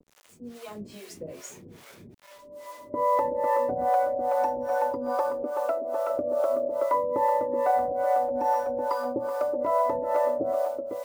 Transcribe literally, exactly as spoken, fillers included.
See me on Tuesdays.